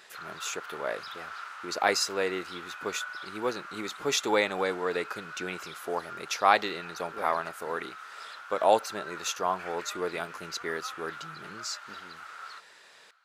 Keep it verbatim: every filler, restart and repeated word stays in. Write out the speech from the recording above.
you know, stripped away. Yeah. He was isolated. He was pushed. He wasn't. He was pushed away in a way where they couldn't do anything for him. They tried it in his own power right. and authority, but ultimately the strongholds, who are the unclean spirits, who are demons, mm-hmm.